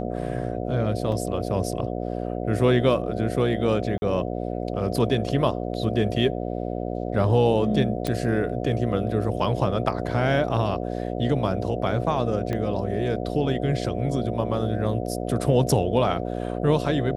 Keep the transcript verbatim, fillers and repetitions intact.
哎呀，笑死了，笑死了！就说一个，就说一个这个，呃，坐电梯嘛，坐电梯，然后电就是电梯门就是缓缓的打开啊，一个满头白发的这个老爷爷拖了一根绳子，就慢慢的就让就冲我走过来，然后还以为